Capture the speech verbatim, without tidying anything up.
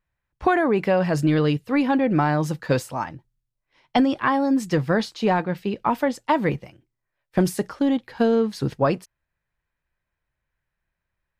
Puerto Rico has nearly three hundred miles of coastline, and the island's diverse geography offers everything from secluded coves with white